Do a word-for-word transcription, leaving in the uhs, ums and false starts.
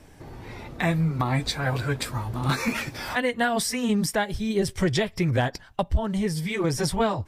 And my childhood trauma. And it now seems that he is projecting that upon his viewers as well.